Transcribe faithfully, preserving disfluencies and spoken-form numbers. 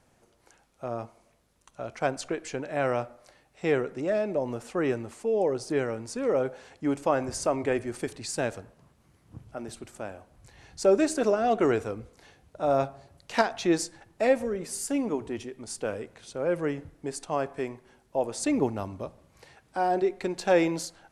uh, a transcription error here at the end on the three and the four as zero and zero, you would find this sum gave you fifty-seven, and this would fail. So this little algorithm uh, catches every single digit mistake, so every mistyping of a single number, and it contains